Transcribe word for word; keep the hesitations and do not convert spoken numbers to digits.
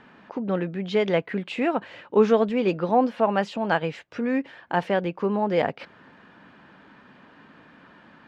coupe dans le budget de la culture. Aujourd'hui, les grandes formations n'arrivent plus à faire des commandes et à créer